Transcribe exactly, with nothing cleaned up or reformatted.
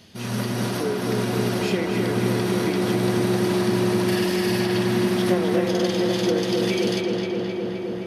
shape here, it's kind of like